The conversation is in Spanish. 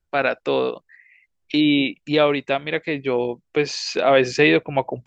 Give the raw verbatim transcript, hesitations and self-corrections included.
para todo. Y, y ahorita mira que yo pues a veces he ido como a, com-